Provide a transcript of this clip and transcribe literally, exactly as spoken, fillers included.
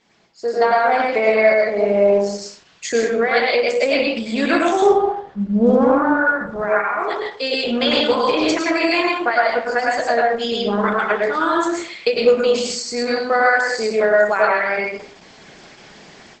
So that right there is true grit. It's a beautiful, warm brown. It may look intimidating, but because of the warm undertones, it would be super, super flattering.